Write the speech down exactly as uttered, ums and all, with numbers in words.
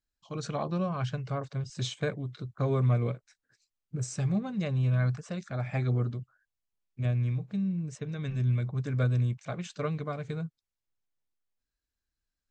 خالص العضلة عشان تعرف تعمل استشفاء وتتطور مع الوقت. بس عموما يعني أنا كنت أسألك على حاجة برضو، يعني ممكن سيبنا من المجهود البدني، بتلعبي شطرنج بقى على كده؟